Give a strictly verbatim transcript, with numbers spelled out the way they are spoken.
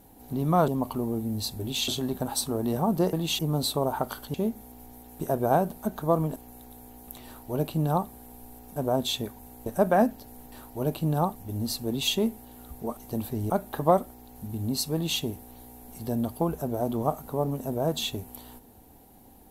ليماج مقلوبه بالنسبه لي الشاشه اللي كنحصلوا عليها دائما صوره حقيقيه بابعاد اكبر من ولكنها ابعاد شيء ابعد ولكنها بالنسبه للشيء واذا فهي اكبر بالنسبه للشيء، اذا نقول ابعادها اكبر من ابعاد الشيء.